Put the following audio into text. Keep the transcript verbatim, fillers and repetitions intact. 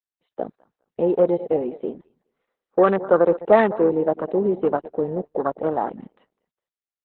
Ei edes öisin. Huonetoverit kääntyilivät ja tuhisivat kuin nukkuvat eläimet.